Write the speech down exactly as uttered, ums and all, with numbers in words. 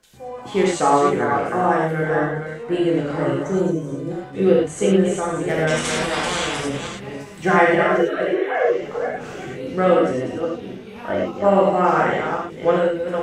Here's Solid, you're like, oh, I remember being in the car with Queen. We would sing this song together, driving down the roads and like, blah, blah, blah. One of the